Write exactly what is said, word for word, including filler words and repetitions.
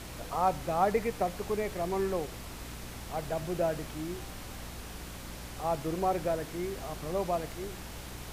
ఆ దాడికి తట్టుకునే క్రమంలో ఆ డబ్బు దాడికి, ఆ దుర్మార్గాలకి, ఆ ప్రలోభాలకి